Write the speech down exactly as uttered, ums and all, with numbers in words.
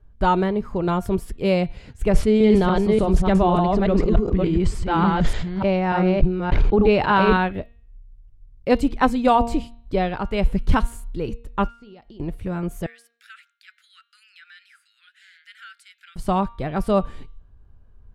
människorna som eh, ska synas och som ska vara liksom, upplysta. Mm. Eh, och det är jag tycker alltså jag tycker att det är förkastligt att se influencers pracka på unga människor den här typen av saker. Alltså